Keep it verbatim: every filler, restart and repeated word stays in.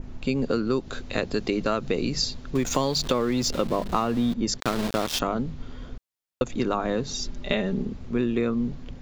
Taking a look at the database, we found stories about Ali Iskandar Shah, Joseph Elias, and William